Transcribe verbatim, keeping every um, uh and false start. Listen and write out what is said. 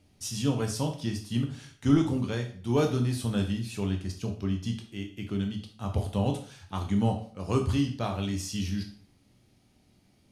Décision récente qui estime que le Congrès doit donner son avis sur les questions politiques et économiques importantes, argument repris par les six juges